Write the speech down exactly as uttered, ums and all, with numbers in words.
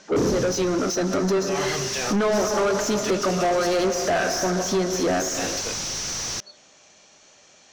pues ceros y unos. Entonces no, no existe como esta conciencia